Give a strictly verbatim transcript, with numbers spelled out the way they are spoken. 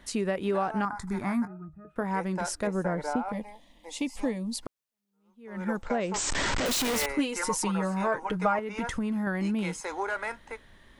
to you that you ought not to be angry with her for having discovered our secret. She proves, here in her place, that she is pleased to see your heart divided between her and me.